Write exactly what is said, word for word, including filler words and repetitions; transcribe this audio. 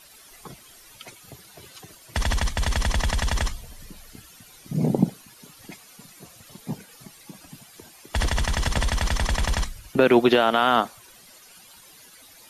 बे रुक जाना।